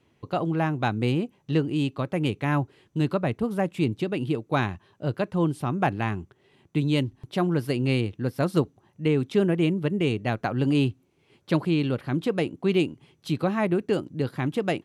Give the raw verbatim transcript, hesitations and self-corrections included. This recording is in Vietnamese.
Của các ông lang bà mế, lương y có tay nghề cao, người có bài thuốc gia truyền chữa bệnh hiệu quả ở các thôn xóm bản làng. Tuy nhiên, trong luật dạy nghề, luật giáo dục đều chưa nói đến vấn đề đào tạo lương y. Trong khi luật khám chữa bệnh quy định chỉ có hai đối tượng được khám chữa bệnh